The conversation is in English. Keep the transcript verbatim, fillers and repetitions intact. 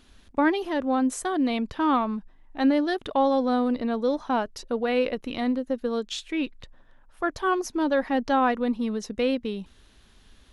Barney had one son named Tom, and they lived all alone in a little hut away at the end of the village street, for Tom's mother had died when he was a baby.